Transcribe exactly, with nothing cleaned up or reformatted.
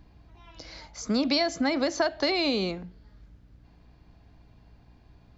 с небесной высоты